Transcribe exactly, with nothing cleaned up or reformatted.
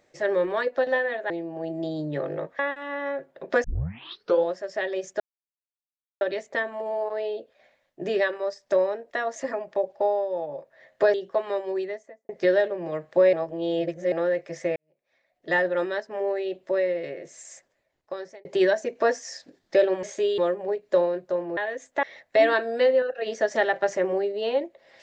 Jason Momoa, y pues la verdad, muy, muy niño, ¿no? Ah, pues todos, o sea, la historia está muy, digamos, tonta, o sea, un poco, pues, y como muy de ese sentido del humor, pues, ¿no? Y de, ¿no? de que se, las bromas muy, pues, con sentido así, pues, del humor, sí, humor muy tonto, muy, está, pero a mí me dio risa, o sea, la pasé muy bien.